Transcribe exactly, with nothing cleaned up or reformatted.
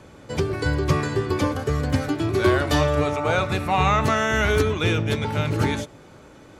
There once was a wealthy farmer who lived in the country.